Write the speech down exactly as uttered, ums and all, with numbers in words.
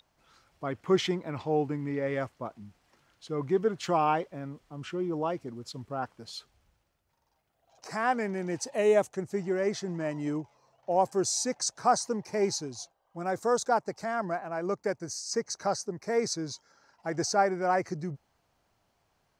by pushing and holding the A F button. So give it a try, and I'm sure you'll like it with some practice. Canon, in its A F configuration menu, offers six custom cases. When I first got the camera and I looked at the six custom cases, I decided that I could do